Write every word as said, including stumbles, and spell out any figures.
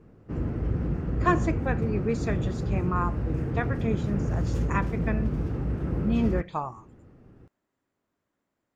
Consequently, researchers came up with interpretations such as African Neanderthal.